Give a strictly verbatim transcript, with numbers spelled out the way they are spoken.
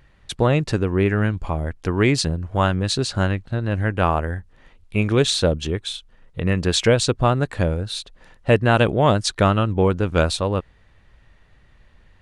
explain to the reader in part the reason why Missus Huntington and her daughter, English subjects, and in distress upon the coast, had not at once gone on board the vessel of